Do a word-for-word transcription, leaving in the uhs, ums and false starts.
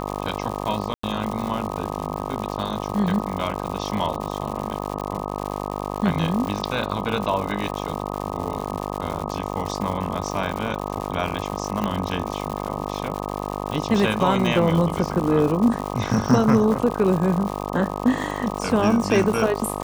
Ya çok fazla önyargım vardı dediğim gibi. Bir tane çok Hı hı. yakın bir arkadaşım aldı sonra MacBook'u. Hı Hani hı. biz de habere dalga geçiyorduk. Bu e, GeForce Now'ın vesaire popülerleşmesinden önceydi çünkü alışı. Hiçbir Evet, şeyde ben de oynayamıyordu ona bizimle. takılıyorum. Ben de ona takılıyorum. Şu an Biz, şeyde biz de sadece